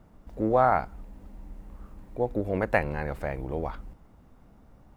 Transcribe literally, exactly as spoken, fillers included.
กูว่ากูว่ากูคงไม่แต่งงานกับแฟนกูแล้วว่ะ